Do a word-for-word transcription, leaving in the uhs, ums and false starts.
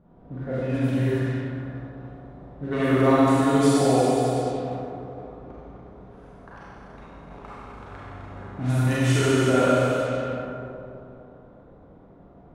We've got the end here. We're going to run through this hole. And then make sure that